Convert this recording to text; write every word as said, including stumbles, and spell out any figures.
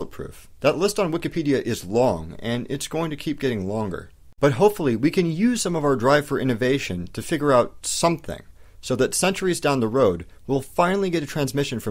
bulletproof. That list on Wikipedia is long, and it's going to keep getting longer. But hopefully we can use some of our drive for innovation to figure out something, so that centuries down the road, we'll finally get a transmission from